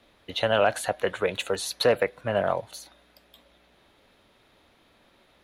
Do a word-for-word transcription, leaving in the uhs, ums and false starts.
The general accepted range for specific minerals.